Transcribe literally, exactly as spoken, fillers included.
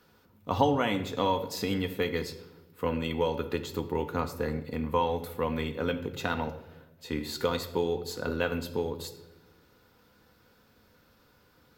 A whole range of senior figures from the world of digital broadcasting involved, from the Olympic Channel to Sky Sports, Eleven Sports,